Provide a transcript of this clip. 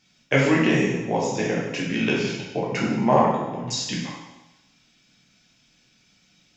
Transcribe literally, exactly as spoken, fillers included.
Every day was there to be lived or to mark one's departure.